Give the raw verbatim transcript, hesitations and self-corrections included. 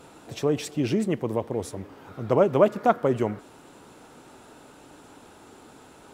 человеческие жизни под вопросом. Давай, давайте так пойдем.